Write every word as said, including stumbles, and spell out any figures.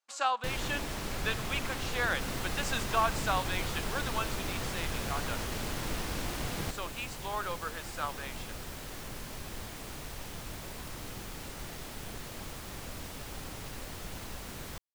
salvation, then we could share it. But this is God's salvation. We're the ones who need saving, God doesn't. So he's Lord over his salvation.